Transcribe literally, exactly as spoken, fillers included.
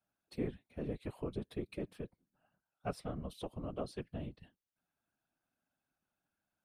تیر کجک خورده توی کتفت، اصلا استخونات آسیب ندیده.